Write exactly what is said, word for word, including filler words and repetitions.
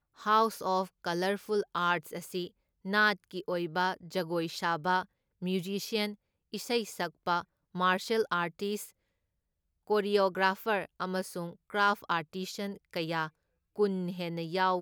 house of colourful arts ꯑꯁꯤ ꯅꯥꯠꯀꯤ ꯑꯣꯏꯕ ꯖꯒꯣꯏ ꯁꯥꯕ, ꯃ꯭ꯌꯨꯖꯤꯁ꯭ꯌꯟ, ꯏꯁꯩ ꯁꯛꯄ, ꯃꯥꯔꯁꯦꯜ ꯑꯥꯔꯇꯤꯁꯠ, ꯀꯣꯔꯤꯑꯣꯒ꯭ꯔꯥꯐꯔ ꯑꯃꯁꯨꯡ ꯀ꯭ꯔꯥꯐꯠ ꯑꯥꯔꯇꯤꯁꯟ ꯀꯌꯥ ꯀꯨꯟ ꯍꯦꯟꯅ ꯌꯥꯎ